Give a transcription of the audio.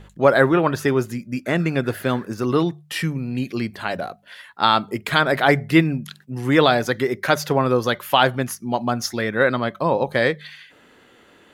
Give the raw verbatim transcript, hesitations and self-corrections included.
what I really want to say was the, the ending of the film is a little too neatly tied up. Um, it kind of like I didn't realize like it, it cuts to one of those like five minutes months later, and I'm like, oh, okay.